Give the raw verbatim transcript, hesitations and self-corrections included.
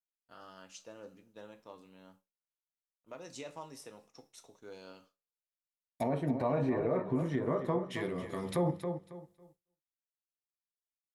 Ha hiç denemedim. Bir denemek lazım ya. Ben de ciğer falan da istemiyorum. Çok pis kokuyor ya. Ama şimdi dana ciğeri var, kuzu ciğeri var, tavuk ciğeri var kanka. Tavuk, tavuk, tavuk, tavuk.